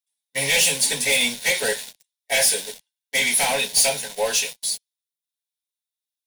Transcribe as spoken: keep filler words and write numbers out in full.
Munitions containing picric acid may be found in sunken warships.